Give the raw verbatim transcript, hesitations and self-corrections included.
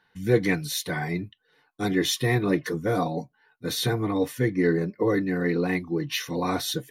Wittgenstein under Stanley Cavell, a seminal figure in ordinary language philosophy.